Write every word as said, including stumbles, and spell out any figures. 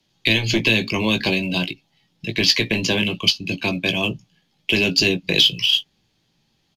Eren fruita de cromo de calendari, d'aquells que penjaven al costat del camperol, rellotge de pesos.